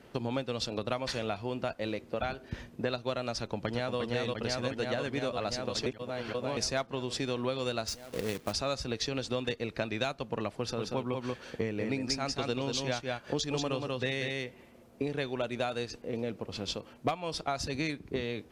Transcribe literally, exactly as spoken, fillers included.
En estos momentos nos encontramos en la Junta Electoral de las Guaranas, acompañado del presidente, ya debido a la situación que se ha producido luego de las eh, pasadas elecciones, donde el candidato por la Fuerza del Pueblo, eh, Lenín Santos, denuncia un sinnúmero de irregularidades en el proceso. Vamos a seguir eh,